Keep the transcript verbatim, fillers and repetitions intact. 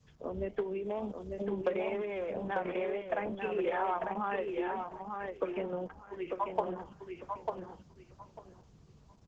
donde tuvimos un breve, una breve tranquilidad, vamos a decir, porque nunca pudimos conocer